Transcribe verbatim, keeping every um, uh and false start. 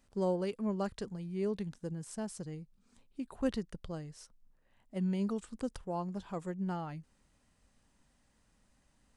Slowly and reluctantly yielding to the necessity, he quitted the place, and mingled with the throng that hovered nigh.